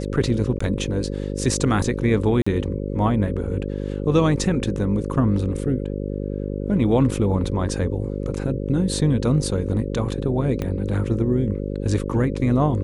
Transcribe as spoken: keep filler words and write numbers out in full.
pretty little pensioners systematically avoided my neighbourhood, although I tempted them with crumbs and fruit. Only one flew onto my table, but had no sooner done so than it darted away again and out of the room, as if greatly alarmed.